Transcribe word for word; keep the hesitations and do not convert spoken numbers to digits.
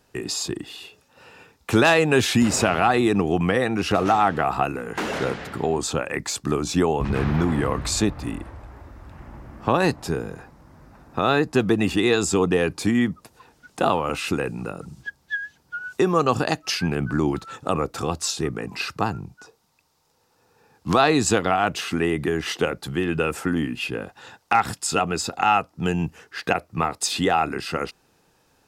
Kleine Schießerei in rumänischer Lagerhalle statt großer Explosion in New York City. Heute, heute bin ich eher so der Typ Dauerschlendern. Immer noch Action im Blut, aber trotzdem entspannt. Weise Ratschläge statt wilder Flüche, achtsames Atmen statt martialischer